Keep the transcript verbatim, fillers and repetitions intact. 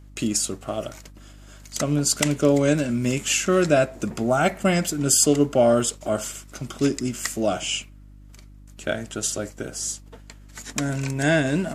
piece or product. So I'm just going to go in and make sure that the black ramps and the silver bars are f completely flush. Okay, just like this. And then